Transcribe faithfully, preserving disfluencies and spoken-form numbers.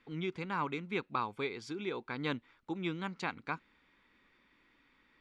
như thế nào đến việc bảo vệ dữ liệu cá nhân cũng như ngăn chặn các